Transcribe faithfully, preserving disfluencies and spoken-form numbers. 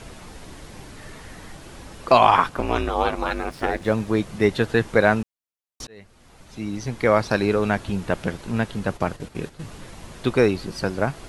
Ah, oh, cómo no, hermano. O sea, John Wick, de hecho estoy esperando. Si dicen que va a salir una quinta, una quinta parte, fíjate. ¿Tú qué dices? ¿Saldrá?